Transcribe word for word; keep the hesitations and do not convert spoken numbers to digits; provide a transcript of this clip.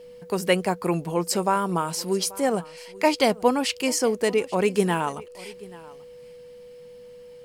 Jako Zdenka Krumpholzová má svůj styl. Každé ponožky jsou tedy originál.